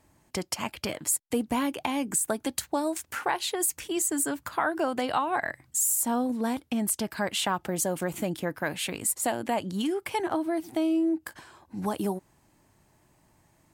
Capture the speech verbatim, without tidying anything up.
Detectives. They bag eggs like the twelve precious pieces of cargo they are. So let Instacart shoppers overthink your groceries so that you can overthink what you'll